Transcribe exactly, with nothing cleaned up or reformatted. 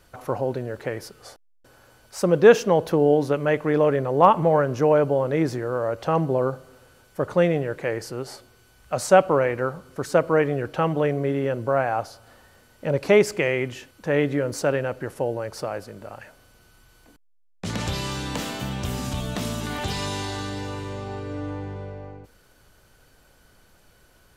for holding your cases. Some additional tools that make reloading a lot more enjoyable and easier are a tumbler for cleaning your cases, a separator for separating your tumbling media and brass, and a case gauge to aid you in setting up your full-length sizing die.